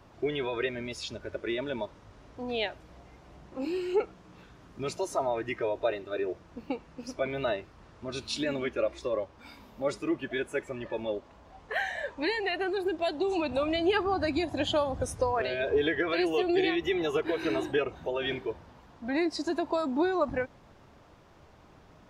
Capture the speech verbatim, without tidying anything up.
Куни во время месячных это приемлемо? Нет. Ну что самого дикого парень творил? Вспоминай. Может, член вытер об штору? Может, руки перед сексом не помыл? Блин, это нужно подумать, но у меня не было таких трешовых историй. Или говорил, вот, меня... переведи мне за кофе на Сбер половинку. Блин, что-то такое было прям.